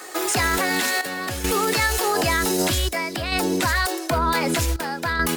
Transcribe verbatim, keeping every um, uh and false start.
想姑娘姑娘，你的脸庞我怎么忘？